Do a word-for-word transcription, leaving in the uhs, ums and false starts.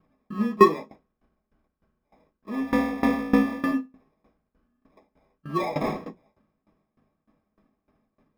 You do it. Yes.